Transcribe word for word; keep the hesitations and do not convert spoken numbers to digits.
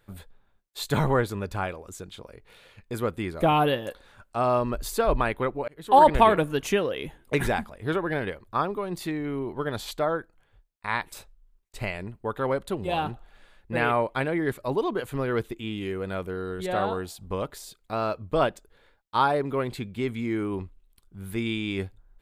Star Wars in the title, essentially, is what these are. Got it. Um, so, Mike, what, what, here's what all we're part do. of the chili. Exactly. Here's what we're going to do. I'm going to, we're going to start at ten, work our way up to yeah. one. Now, right. I know you're a little bit familiar with the E U and other yeah. Star Wars books, uh, but I am going to give you the